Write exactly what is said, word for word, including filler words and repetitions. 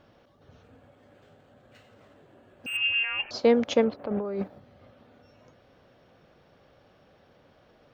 Всем, чем с тобой.